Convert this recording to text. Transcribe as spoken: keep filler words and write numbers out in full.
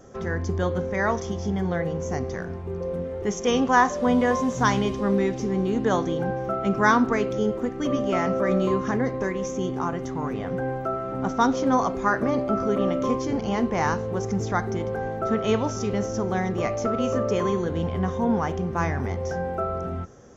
to build the Farrell Teaching and Learning Center. The stained glass windows and signage were moved to the new building, and groundbreaking quickly began for a new one hundred thirty seat auditorium. A functional apartment, including a kitchen and bath, was constructed to enable students to learn the activities of daily living in a home-like environment.